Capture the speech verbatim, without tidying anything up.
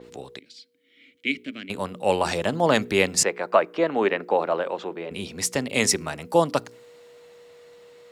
vuotias. Tehtäväni on olla heidän molempien sekä kaikkien muiden kohdalle osuvien ihmisten ensimmäinen kontakti.